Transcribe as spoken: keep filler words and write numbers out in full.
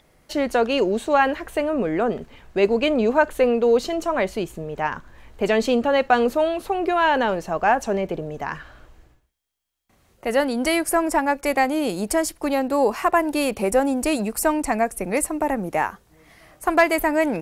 실적이 우수한 학생은 물론 외국인 유학생도 신청할 수 있습니다. 대전시 인터넷방송 송교아 아나운서가 전해드립니다. 대전 인재육성장학재단이 이천십구 년도 하반기 대전 인재 육성 장학생을 선발합니다. 선발 대상은